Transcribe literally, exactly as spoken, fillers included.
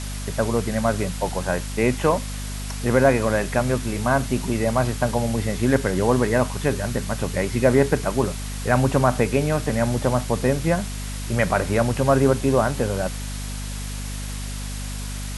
Este ángulo tiene más bien poco, ¿sabes? De hecho, es verdad que con el cambio climático y demás están como muy sensibles, pero yo volvería a los coches de antes, macho, que ahí sí que había espectáculos. Eran mucho más pequeños, tenían mucha más potencia y me parecía mucho más divertido antes, o sea,